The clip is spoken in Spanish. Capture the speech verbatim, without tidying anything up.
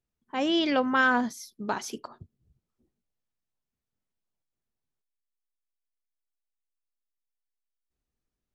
Ahí lo más básico.